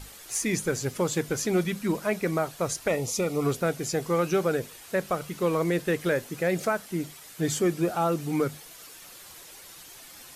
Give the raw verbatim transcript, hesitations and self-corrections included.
Sisters, forse persino di più. Anche Martha Spencer, nonostante sia ancora giovane, è particolarmente eclettica. Infatti nei suoi due album